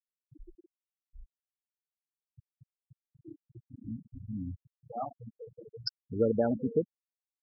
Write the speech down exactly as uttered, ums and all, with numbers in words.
Is that a balancing tip?